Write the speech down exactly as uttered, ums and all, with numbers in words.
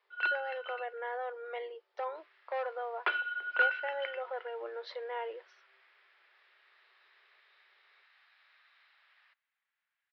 del gobernador Melitón Córdoba, jefe de los revolucionarios.